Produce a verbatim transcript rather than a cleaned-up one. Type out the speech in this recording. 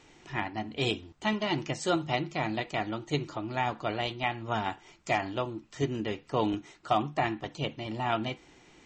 ผ่านั่นเองทางด้านกระทรวงแผนการและการลงทุนของลาวก็รายงานว่าการลงทุนโดยกงของต่างประเทศในลาวใน